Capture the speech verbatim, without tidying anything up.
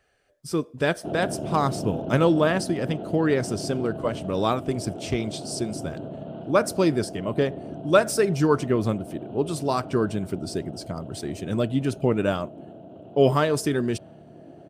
So that's that's possible. I know last week, I think Corey asked a similar question, but a lot of things have changed since then. Let's play this game, okay? Let's say Georgia goes undefeated. We'll just lock Georgia in for the sake of this conversation. And like you just pointed out, Ohio State or Michigan